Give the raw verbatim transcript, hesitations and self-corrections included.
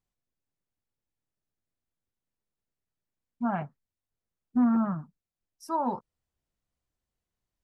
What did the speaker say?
はい。うんうん。そう。